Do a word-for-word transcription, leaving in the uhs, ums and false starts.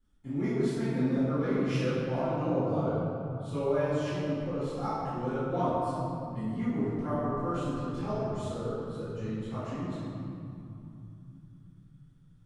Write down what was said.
And we was thinking that her ladyship ought to know about it, so as she can put a stop to it at once. And you were the proper person to tell her, sir," said James Hutchings.